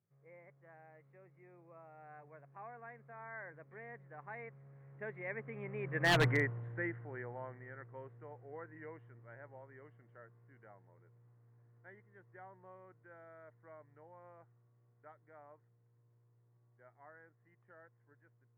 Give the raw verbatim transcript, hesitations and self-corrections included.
It uh, shows you uh, where the power lines are, the bridge, the height. Shows you everything you need to navigate safely along the Intercoastal or the oceans. I have all the ocean charts too downloaded. Now you can just download uh, from NOAA dot gov the R N C charts for just the